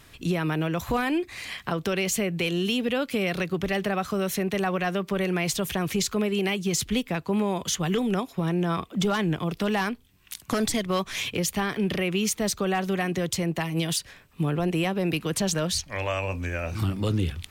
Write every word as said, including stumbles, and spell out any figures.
y a Manolo Juan, autores del libro que recupera el trabajo docente elaborado por el maestro Francisco Medina y explica cómo su alumno, Juan Joan Ortolà, conservó esta revista escolar durante ochenta años. Molt bon dia, benvinguts els dos. Hola, bon dia. Bon dia.